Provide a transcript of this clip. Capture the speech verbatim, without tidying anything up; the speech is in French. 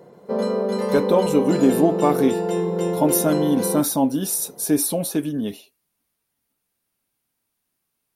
quatorze rue des Vaux Parés, trente-cinq mille cinq cent dix Cesson-Sévigné